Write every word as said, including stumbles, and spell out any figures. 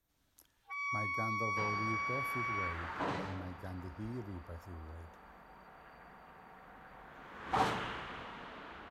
Mae ganddo fo rywbeth i ddweud, neu mae ganddi hi rywbeth i ddweud.